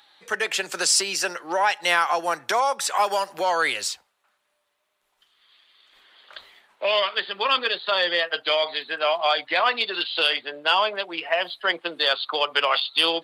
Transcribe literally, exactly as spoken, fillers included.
Prediction for the season right now. I want Dogs. I want Warriors. All right, listen, what I'm going to say about the Dogs is that I, going into the season, knowing that we have strengthened our squad, but I still